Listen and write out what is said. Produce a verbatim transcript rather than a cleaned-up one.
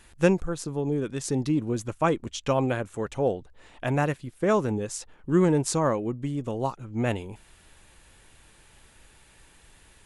Then Percival knew that this indeed was the fight which Domna had foretold, and that if he failed in this, ruin and sorrow would be the lot of many.